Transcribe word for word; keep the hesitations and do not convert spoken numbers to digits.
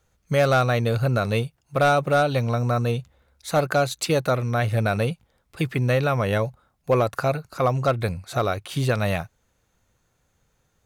मेला नायनो होन्नानै ब्रा ब्रा लेंलांनानै सार्कास थियेटार नायहोनानै फैफिन्नाय लामायाव बलात्खार खालामगारदों साला खि जानाया।